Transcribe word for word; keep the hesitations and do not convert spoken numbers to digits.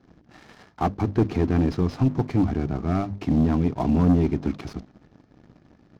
아파트 계단에서 성폭행하려다가 김양의 어머니에게 들켜서